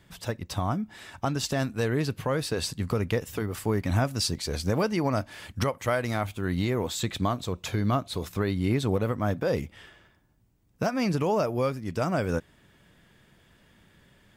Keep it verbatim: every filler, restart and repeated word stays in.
Take your time. Understand that there is a process that you've got to get through before you can have the success. Now, whether you want to drop trading after a year or six months or two months or three years or whatever it may be, that means that all that work that you've done over that